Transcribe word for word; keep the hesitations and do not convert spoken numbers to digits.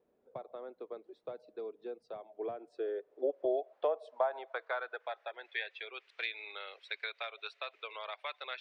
Departamentul pentru situații de urgență, ambulanțe, U P U, toți banii pe care departamentul i-a cerut prin secretarul de stat, domnul Arafat, în